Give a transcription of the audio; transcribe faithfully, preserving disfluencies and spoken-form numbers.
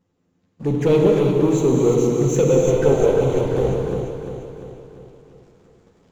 The driver and two soldiers inside a vehicle walking the road.